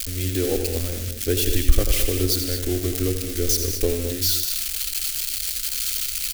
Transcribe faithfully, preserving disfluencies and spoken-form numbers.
Familie Oppenheim, welche die prachtvolle Synagoge Glockengasse erbauen ließ.